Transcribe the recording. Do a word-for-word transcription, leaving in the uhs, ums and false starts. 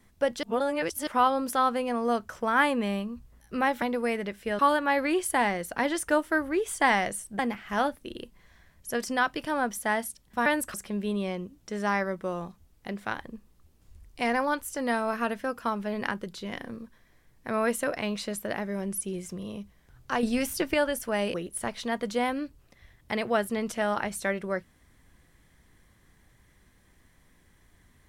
But just whittling it was problem solving and a little climbing, I find a way that it feels. Call it my recess. I just go for recess. That's unhealthy. So to not become obsessed, friends call convenient, desirable, and fun. Anna wants to know how to feel confident at the gym. I'm always so anxious that everyone sees me. I used to feel this way in the weight section at the gym, and it wasn't until I started working